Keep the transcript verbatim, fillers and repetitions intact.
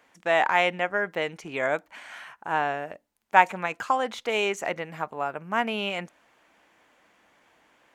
but I had never been to Europe. Uh, back in my college days, I didn't have a lot of money, and